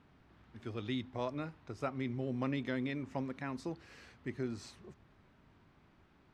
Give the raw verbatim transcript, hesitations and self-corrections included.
If you're the lead partner, does that mean more money going in from the council? Because